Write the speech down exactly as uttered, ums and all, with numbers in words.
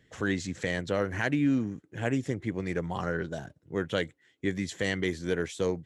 crazy fans are, and how do you how do you think people need to monitor that, where it's like you have these fan bases that are so